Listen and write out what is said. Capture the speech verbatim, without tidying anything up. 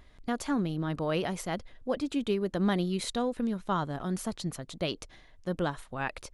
"Now tell me, my boy," I said, "what did you do with the money you stole from your father on such and such a date?" The bluff worked.